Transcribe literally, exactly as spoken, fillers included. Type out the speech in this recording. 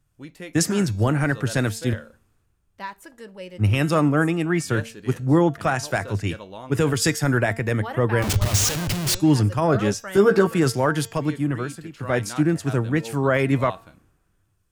This means one hundred percent of students That's a good way to in hands-on learning and research yes, with world-class faculty. With over six hundred academic what programs across seventeen schools and colleges, Philadelphia's largest public university provides students with a rich variety of opportunities.